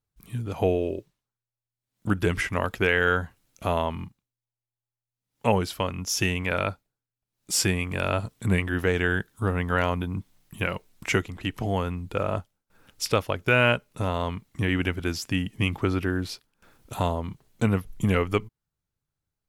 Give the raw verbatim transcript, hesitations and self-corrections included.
you know, the whole redemption arc there. Um, always fun seeing uh seeing uh an angry Vader running around and, you know, choking people and uh, stuff like that. Um, you know, even if it is the, the Inquisitors, um, and if, you know, the